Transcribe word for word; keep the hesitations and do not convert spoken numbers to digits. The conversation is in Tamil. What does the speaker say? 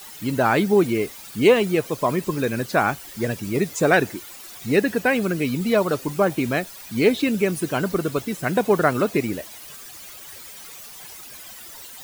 இந்த ஐஓஏ, ஏஐஎஃப்எஃப் அமைப்புகளை நினைச்சா எனக்கு எரிச்சலா இருக்கு. எதுக்கு தான் இவனுங்க இந்தியாவோட ஃபுட்பால் டீமை ஏசியன் கேம்ஸுக்கு அனுப்புறத பத்தி சண்டை போடுறாங்களோ தெரியல.